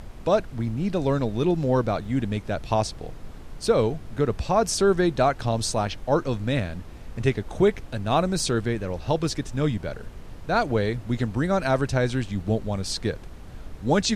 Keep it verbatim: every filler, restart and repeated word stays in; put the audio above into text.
But we need to learn a little more about you to make that possible. So go to podsurvey.com slash artofman and take a quick, anonymous survey that will help us get to know you better. That way, we can bring on advertisers you won't want to skip. Once you